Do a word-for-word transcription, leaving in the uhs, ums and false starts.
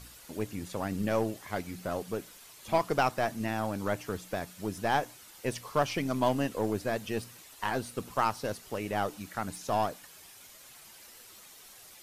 with you, so I know how you felt. But talk about that now in retrospect. Was that as crushing a moment, or was that just as the process played out, you kind of saw it?